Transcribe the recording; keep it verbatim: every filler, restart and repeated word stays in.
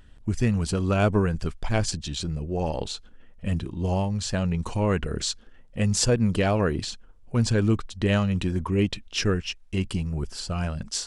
Within was a labyrinth of passages in the walls, and long-sounding corridors, and sudden galleries, whence I looked down into the great church aching with silence.